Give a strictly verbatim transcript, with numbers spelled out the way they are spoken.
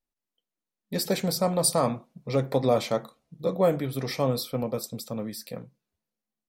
"Jesteśmy sam na sam," rzekł Podlasiak, do głębi wzruszony swym obecnym stanowiskiem.